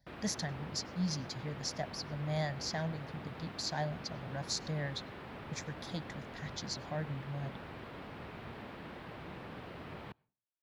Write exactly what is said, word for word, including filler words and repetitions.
This time it was easy to hear the steps of a man sounding through the deep silence on the rough stairs, which were caked with patches of hardened mud.